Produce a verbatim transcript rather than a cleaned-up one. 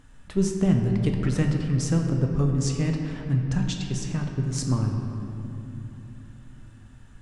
'Twas then that Kit presented himself at the pony's head and touched his hat with a smile.